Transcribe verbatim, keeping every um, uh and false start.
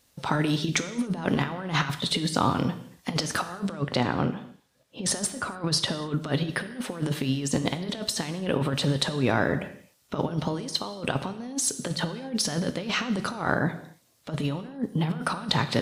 party, he drove about an hour and a half to Tucson, and his car broke down. He says the car was towed, but he couldn't afford the fees and ended up signing it over to the tow yard. But when police followed up on this, the tow yard said that they had the car, but the owner never contacted